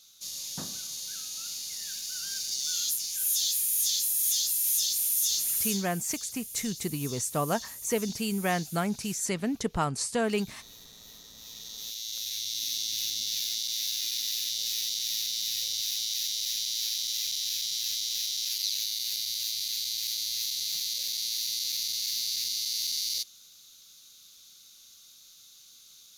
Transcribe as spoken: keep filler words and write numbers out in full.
seventeen rand sixty-two to the U S dollar, seventeen rand ninety-seven to pound sterling,